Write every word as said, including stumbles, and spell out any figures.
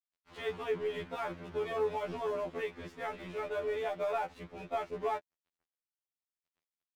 Cei doi militari, plutonierul majorul Oprei Cristian din Jandarmeria Galați și puntașul Vlad